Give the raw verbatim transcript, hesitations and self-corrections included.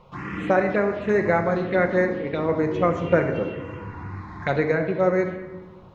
শাড়িটা হচ্ছে গামারি কাঠের, এটা হবে ছশো সুতার ভিতরে। কাঠের গ্যারান্টি পাবেন,